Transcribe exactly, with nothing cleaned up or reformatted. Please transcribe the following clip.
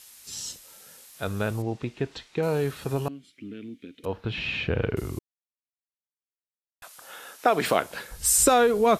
And then we'll be good to go for the last little bit of the show. That'll be fine. So, welcome.